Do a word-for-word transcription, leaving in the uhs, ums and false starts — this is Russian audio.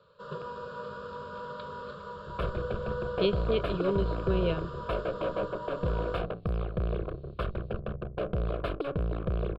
Песня «Юность моя».